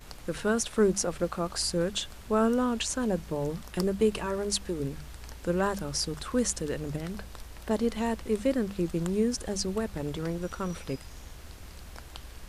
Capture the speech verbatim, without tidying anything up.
The first fruits of Lecoq's search were a large salad bowl and a big iron spoon, the latter so twisted and bent that it had evidently been used as a weapon during the conflict.